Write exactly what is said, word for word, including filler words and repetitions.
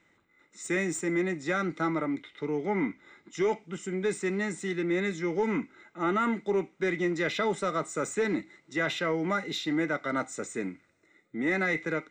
Sen ise meni can tamırım tuturugum. Jok düsümde senden seylemeni jogum. Anam kurup bergen yaşaw sagatsa sen, yaşawıma işime de kanatsa sen. Men aytırık